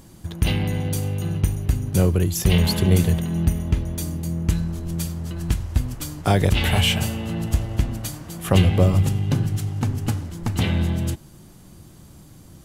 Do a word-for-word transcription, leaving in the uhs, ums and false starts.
Nobody seems to need it. I get pressure from above.